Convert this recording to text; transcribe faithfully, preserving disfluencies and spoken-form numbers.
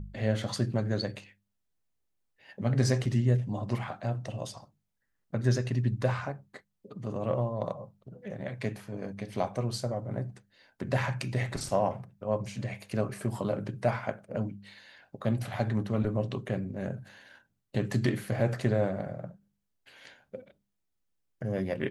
هي شخصية ماجدة زكي. ماجدة زكي ديت مهدور حقها بطريقة صعبة. ماجدة زكي دي بتضحك بطريقة، يعني كانت في كانت في العطار والسبع بنات. بتضحك ضحك صعب، اللي هو مش ضحك كده وإفيه وخلاص، بتضحك قوي. وكانت في الحاج متولي برضه، كان كانت بتدي إفيهات كده. آه، يعني